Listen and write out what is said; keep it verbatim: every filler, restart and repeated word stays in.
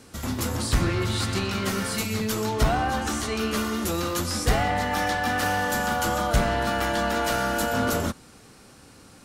Switched into a single cell.